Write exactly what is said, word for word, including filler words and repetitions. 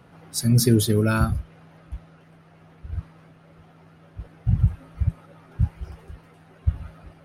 醒少少啦